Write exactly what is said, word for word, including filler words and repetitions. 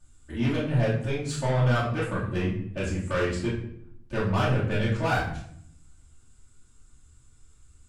Even had things fallen out differently, as he phrased it, there might have been a clash.